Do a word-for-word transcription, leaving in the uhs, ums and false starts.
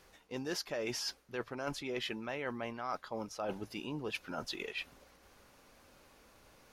In this case, their pronunciation may or may not coincide with the English pronunciation.